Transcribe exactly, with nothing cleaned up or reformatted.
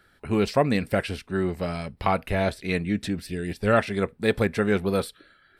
who is from the Infectious Groove uh, podcast and YouTube series. They're actually going to, they play trivias with us